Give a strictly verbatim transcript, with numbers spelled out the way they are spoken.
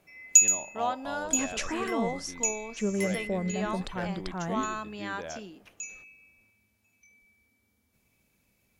You know, all, all they have trials. Julia informed them from time to time.